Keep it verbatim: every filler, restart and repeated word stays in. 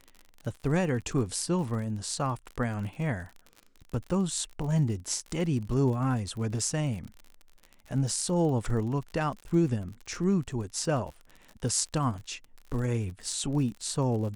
a thread or two of silver in the soft brown hair, but those splendid, steady blue eyes were the same, and the soul of her looked out through them, true to itself, the staunch, brave, sweet soul of